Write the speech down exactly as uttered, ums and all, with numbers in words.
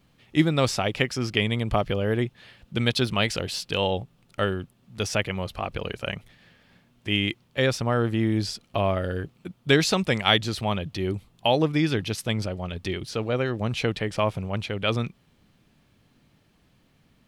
Even though Sidekicks is gaining in popularity, the Mitch's mics are still are the second most popular thing. The A S M R reviews are, there's something I just want to do. All of these are just things I want to do. So whether one show takes off and one show doesn't,